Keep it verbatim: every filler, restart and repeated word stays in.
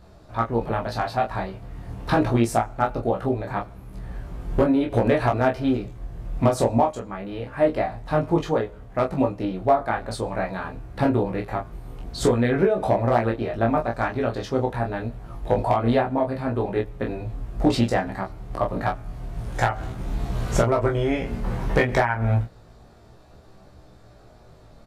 พรรครวมพลังประชาชาติไทยท่านทวีศักดิ์รัตนกัวทุ่งนะครับวันนี้ผมได้ทำหน้าที่มาส่งมอบจดหมายนี้ให้แก่ท่านผู้ช่วยรัฐมนตรีว่าการกระทรวงแรงงานท่านดวงฤทธิ์ครับส่วนในเรื่องของรายละเอียดและมาตรการที่เราจะช่วยพวกท่านนั้นผมขออนุญาตมอบให้ท่านดวงฤทธิ์เป็นผู้ชี้แจงนะครับขอบคุณครับครับสำหรับวันนี้เป็นการ